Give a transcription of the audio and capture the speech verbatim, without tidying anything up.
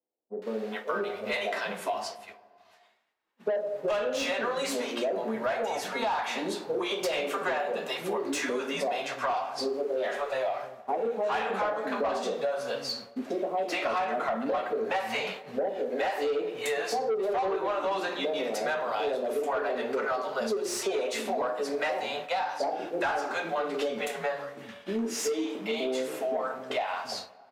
You're burning, You're burning any kind of fossil fuel. But, but generally speaking, when we write these reactions, we take for granted that they form two of these major products. Here's what they are. Hydrocarbon combustion does this. You take a hydrocarbon like methane. Methane is probably one of those that you needed to memorize before, and I didn't put it on the list, but C H four is methane gas. That's a good one to keep in your memory. C H four gas.